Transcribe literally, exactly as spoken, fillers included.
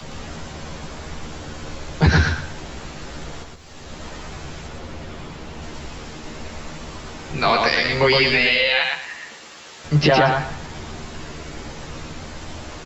No tengo idea. Ya.